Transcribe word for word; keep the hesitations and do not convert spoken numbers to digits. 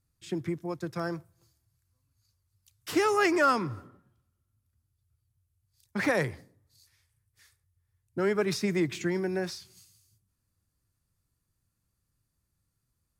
people at the time? Killing them. Okay. Know anybody see the extreme in this?